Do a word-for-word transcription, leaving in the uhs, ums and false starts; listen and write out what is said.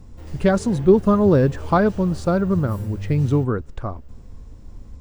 The castle is built on a ledge high up on the side of a mountain which hangs over at the top.